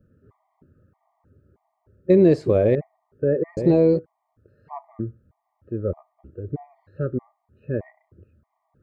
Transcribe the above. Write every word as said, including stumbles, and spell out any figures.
In this way, there is no sudden development, there's no sudden change.